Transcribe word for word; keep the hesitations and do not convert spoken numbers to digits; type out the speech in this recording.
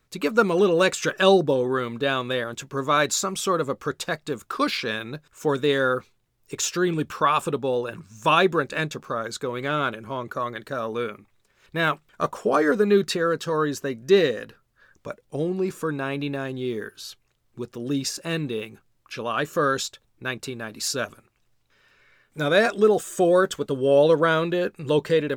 to give them a little extra elbow room down there and to provide some sort of a protective cushion for their extremely profitable and vibrant enterprise going on in Hong Kong and Kowloon. Now, acquire the new territories they did, but only for ninety-nine years, with the lease ending July first, nineteen ninety-seven. Now, that little fort with the wall around it, located